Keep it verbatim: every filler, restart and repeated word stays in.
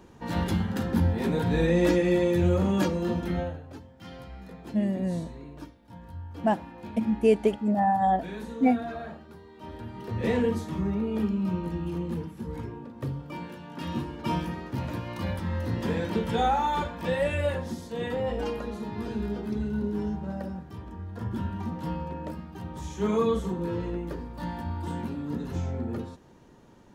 In the dead of night. うんうん。まあ典型的なね。And it's clean and free. And the darkness says goodbye. Shows away.